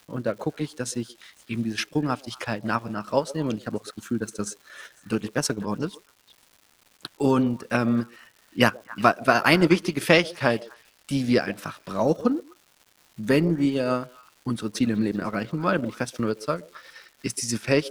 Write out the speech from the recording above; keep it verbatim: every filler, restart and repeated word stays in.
Und da gucke ich, dass ich eben diese Sprunghaftigkeit nach und nach rausnehme. Und ich habe auch das Gefühl, dass das deutlich besser geworden ist. Und ähm, ja, weil, weil eine wichtige Fähigkeit, die wir einfach brauchen, wenn wir unsere Ziele im Leben erreichen wollen, bin ich fest von überzeugt, ist diese Fähigkeit,